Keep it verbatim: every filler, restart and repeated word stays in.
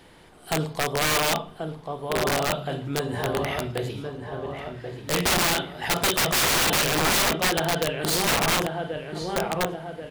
القضاء القضاء المذهب الحنبلي. لأن حقيقة قال هذا العنوان هذا العنوان